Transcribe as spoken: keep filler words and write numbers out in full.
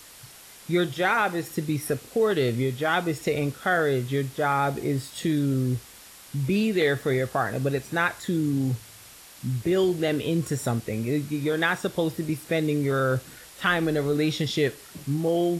Your job is to be supportive. Your job is to encourage. Your job is to be there for your partner, but it's not to build them into something. You're not supposed to be spending your time in a relationship mold